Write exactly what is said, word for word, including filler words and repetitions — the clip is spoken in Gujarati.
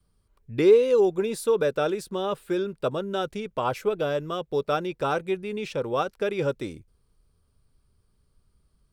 ડેએ ઓગણીસસો બેત્તાલીસમાં ફિલ્મ તમન્નાથી પાર્શ્વગાયનમાં પોતાની કારકિર્દીની શરૂઆત કરી હતી.